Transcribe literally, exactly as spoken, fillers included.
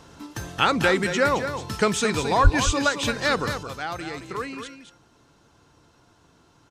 I'm David, I'm David Jones. Jones. Come see Come the see largest, largest selection, selection ever of Audi A threes.